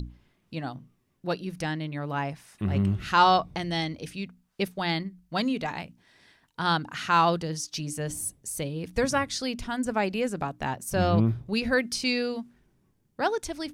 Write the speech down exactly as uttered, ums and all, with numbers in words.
you know, what you've done in your life, mm-hmm. like how, and then if you, if when, when you die, um, how does Jesus save? There's actually tons of ideas about that. So mm-hmm. we heard two relatively